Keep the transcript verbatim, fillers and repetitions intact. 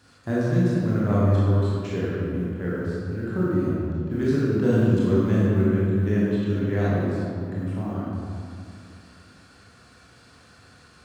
As Vincent went about his works of charity in Paris, it occurred to him to visit the dungeons where the men who had been condemned to the galleys were confined.